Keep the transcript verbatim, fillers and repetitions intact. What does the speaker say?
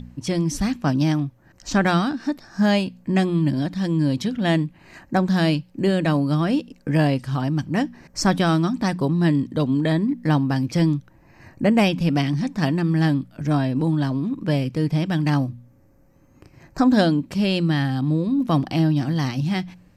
chân sát vào nhau. Sau đó hít hơi nâng nửa thân người trước lên, đồng thời đưa đầu gối rời khỏi mặt đất, sao cho ngón tay của mình đụng đến lòng bàn chân. Đến đây thì bạn hít thở năm lần rồi buông lỏng về tư thế ban đầu. Thông thường khi mà muốn vòng eo nhỏ lại ha,